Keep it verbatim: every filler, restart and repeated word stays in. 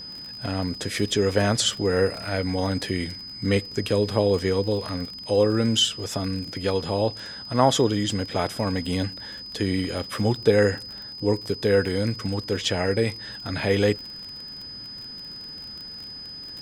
um, to future events where I'm willing to make the Guildhall available and other rooms within the Guildhall, and also to use my platform again to uh, promote their work that they're doing, promote their charity, and highlight